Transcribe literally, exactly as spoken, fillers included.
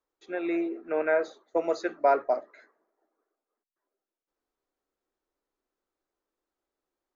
Originally known as Somerset Ballpark.